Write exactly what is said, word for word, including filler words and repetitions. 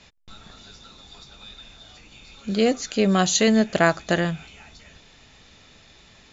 детские машины тракторы